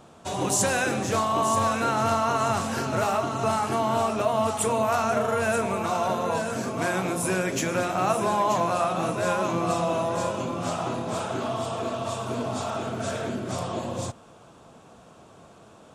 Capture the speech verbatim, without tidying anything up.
حسین جانا ربنا لا تحرمنا من ذکر ابا عبدالله.